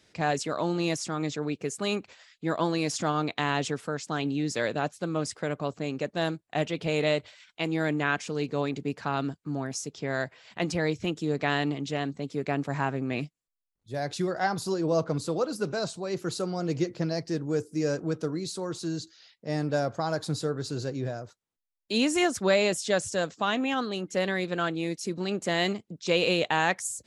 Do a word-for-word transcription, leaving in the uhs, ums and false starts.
because you're only as strong as your weakest link. You're only as strong as your first line user. That's the most critical thing. Get them educated, and you're naturally going to become more secure. And Terry, thank you again. And Jim, thank you again for having me. Jax, you are absolutely welcome. So what is the best way for someone to get connected with the, uh, with the resources and uh, products and services that you have? Easiest way is just to find me on LinkedIn or even on YouTube. LinkedIn, J A X